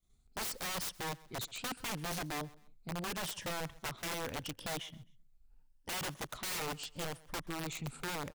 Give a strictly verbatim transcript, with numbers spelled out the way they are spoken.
This aspect is chiefly visible in what is termed the higher education, that of the college and of preparation for it.